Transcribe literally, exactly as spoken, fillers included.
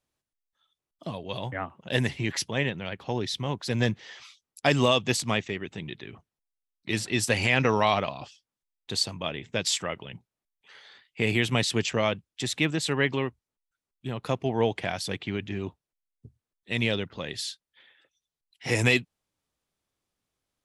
Oh, well, yeah. And then you explain it and they're like, holy smokes. And then I love, this is my favorite thing to do is, is to hand a rod off to somebody that's struggling. Hey, here's my switch rod. Just give this a regular, you know, couple roll casts like you would do any other place. And they,